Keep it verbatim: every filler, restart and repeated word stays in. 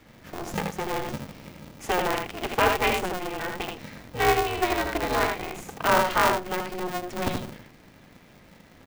full steps in it. So like, if I play something and I think, no, you may not gonna like this, I'll have like another three